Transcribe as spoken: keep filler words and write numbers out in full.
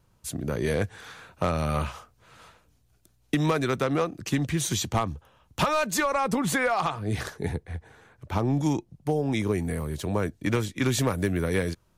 습니다. 예. 아, 입만 열었다면 김필수 씨 밤. 방아찌어라 돌쇠야. 방구뽕 이거 있네요. 정말 이러, 이러시면 안 됩니다. 예.